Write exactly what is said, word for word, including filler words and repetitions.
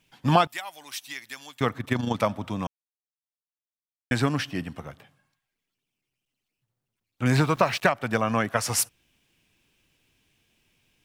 Numai diavolul știe de multe ori cât e mult am putut noi. Dumnezeu nu știe, din păcate. Dumnezeu tot așteaptă de la noi ca să